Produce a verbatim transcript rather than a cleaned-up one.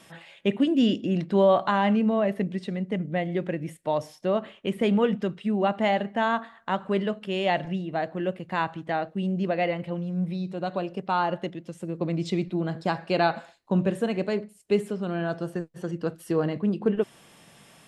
E quindi il tuo animo è semplicemente meglio predisposto e sei molto più aperta a quello che arriva, a quello che capita, quindi magari anche a un invito da qualche parte, piuttosto che, come dicevi tu, una chiacchiera con persone che poi spesso sono nella tua stessa situazione. Quindi quello